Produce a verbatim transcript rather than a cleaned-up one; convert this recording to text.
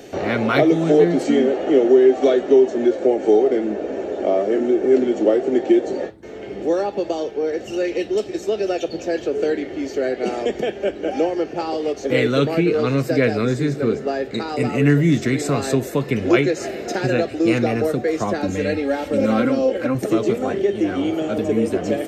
And Michael I look forward to seeing, you know, where his life goes from this point forward, and uh, him, him and his wife and the kids. We're up about. We're, it's like it look. It's looking like a potential thirty piece right now. Norman Powell looks. Hey, low key. I don't know if you guys noticed this, but in, in interviews, Drake sounds so fucking white. He's like, yeah, man, it's so proper, man. You know, I don't, I don't fuck with like, you know, other dudes that